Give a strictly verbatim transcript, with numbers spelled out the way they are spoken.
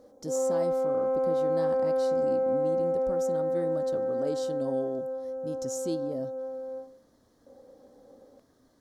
decipher because you're not actually meeting the person. I'm very much a relational, need to see you.